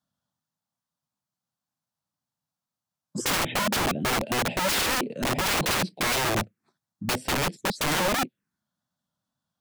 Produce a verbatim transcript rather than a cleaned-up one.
بس انا بحب انا بحب انا بحب كويس كويس بس بس